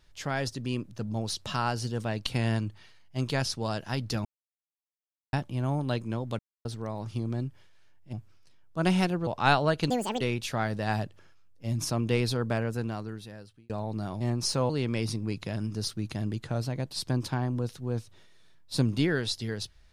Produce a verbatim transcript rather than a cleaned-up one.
tries to be the most positive I can. And guess what? I don't. You know, like nobody does. We're all human. But I had a real, I like a every day try that. And some days are better than others, as we all know. And so, really amazing weekend this weekend because I got to spend time with, with some dearest, dearest